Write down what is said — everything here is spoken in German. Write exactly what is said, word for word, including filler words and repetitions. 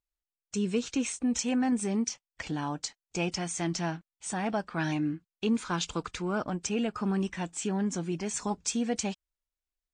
Die wichtigsten Themen sind Cloud, Data Center, Cybercrime, Infrastruktur und Telekommunikation sowie disruptive Technologien.